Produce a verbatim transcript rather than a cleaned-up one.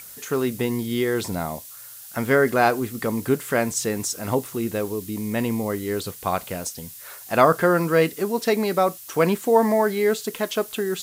literally been years now. I'm very glad we've become good friends since, and hopefully there will be many more years of podcasting. At our current rate, it will take me about twenty-four more years to catch up to your